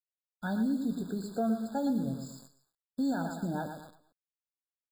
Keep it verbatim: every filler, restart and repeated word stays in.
I need you to be spontaneous. He asked me out